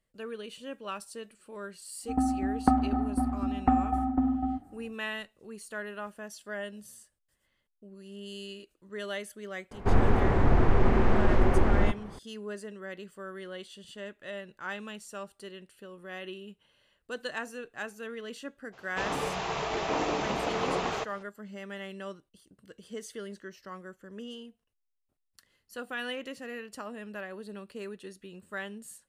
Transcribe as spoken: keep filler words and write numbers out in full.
The relationship lasted for six years. It was on and off. We met, we started off as friends. We realized we liked each other. But at the time, he wasn't ready for a relationship, and I myself didn't feel ready. But the, as the as the relationship progressed, my feelings grew stronger for him, and I know he, his feelings grew stronger for me. So finally, I decided to tell him that I wasn't okay with just being friends.